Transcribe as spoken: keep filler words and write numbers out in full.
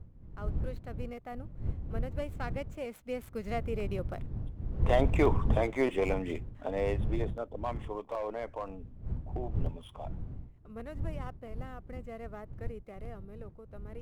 આ ઉત્કૃષ્ટ અભિનેતાનું. મનોજભાઈ, સ્વાગત છે એસબીએસ ગુજરાતી રેડિયો પર. થેન્ક યુ થેન્ક યુ જેલમજી, અને એસબીએસના તમામ શ્રોતાઓને પણ ખૂબ નમસ્કાર. મનોજભાઈ, આ પહેલા આપણે જ્યારે વાત કરી ત્યારે અમે લોકો તમારી